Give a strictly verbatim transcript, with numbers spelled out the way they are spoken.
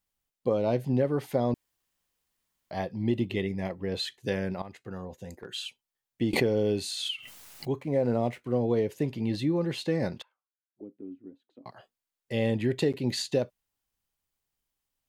but I've never found at mitigating that risk than entrepreneurial thinkers. Because looking at an entrepreneurial way of thinking is you understand what those risks are. And you're taking steps